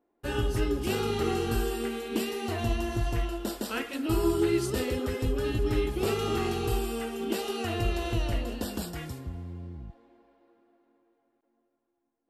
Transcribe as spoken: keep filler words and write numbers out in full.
Thousand years, yeah. I can only stay with you when we